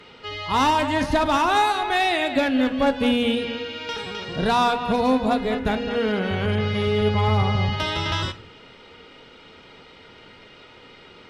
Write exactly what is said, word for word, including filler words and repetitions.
आज सभा में गणपति राखो भगतन की मां।